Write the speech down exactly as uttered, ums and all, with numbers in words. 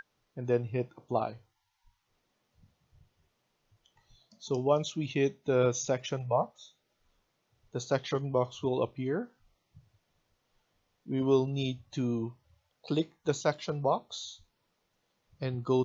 and then hit apply. So once we hit the section box, the section box will appear. We will need to click the section box and go